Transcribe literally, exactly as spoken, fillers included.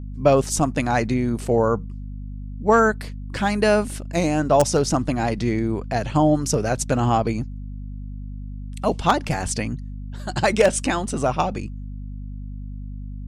both something I do for work, kind of, and also something I do at home, so that's been a hobby. Oh, podcasting, I guess, counts as a hobby.